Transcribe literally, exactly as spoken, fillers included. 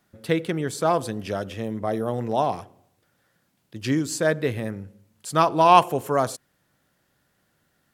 Take him yourselves and judge him by your own law." The Jews said to him, "It's not lawful for us